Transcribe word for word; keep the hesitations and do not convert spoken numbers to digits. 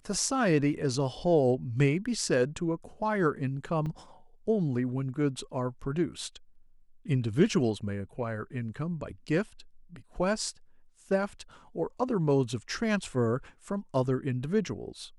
society as a whole may be said to acquire income only when goods are produced. Individuals may acquire income by gift, bequest, theft, or other modes of transfer from other individuals.